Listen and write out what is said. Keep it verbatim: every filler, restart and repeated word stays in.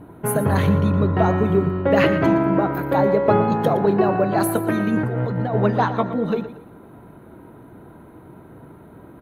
Sana hindi magbago yun, dahil di ko makakaya pag ikaw ay nawala sa piling ko. Pag nawala ka buhay